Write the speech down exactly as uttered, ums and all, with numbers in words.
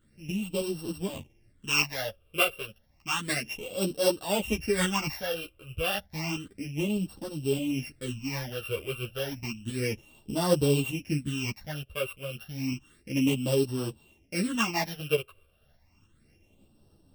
these days as well. There you go. Listen, my man. And, and also, too, I want to say, back then, winning twenty games a year was a, was a very big deal. Nowadays, you can be a twenty-plus win team in a mid-major, and you might not even get a